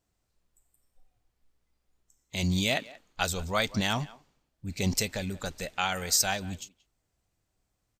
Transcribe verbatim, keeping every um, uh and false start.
And yet, as of right now, we can take a look at the R S I, which